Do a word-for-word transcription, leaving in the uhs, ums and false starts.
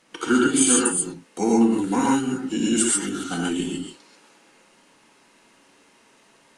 Открытым сердцем, полным мая и искренних намерений.